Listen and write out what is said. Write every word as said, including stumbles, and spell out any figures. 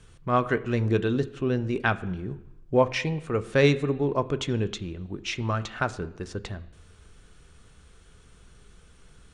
Margaret lingered a little in the avenue, watching for a favourable opportunity in which she might hazard this attempt.